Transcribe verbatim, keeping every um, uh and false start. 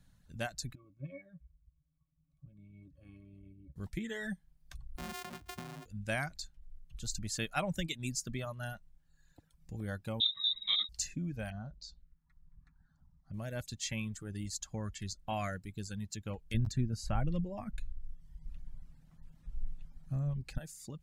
that to go there. We need a repeater. That, just to be safe. I don't think it needs to be on that, but we are going to that. I might have to change where these torches are because I need to go into the side of the block. Um, can I flip